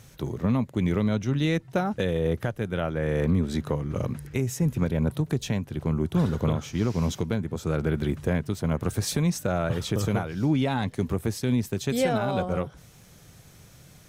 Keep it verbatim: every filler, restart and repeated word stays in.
Tour, no? Quindi Romeo e Giulietta, eh, Cattedrale Musical. E senti Marianna, tu che c'entri con lui? Tu non lo conosci, io lo conosco bene, ti posso dare delle dritte, eh? Tu sei una professionista eccezionale, lui è anche un professionista eccezionale, io... però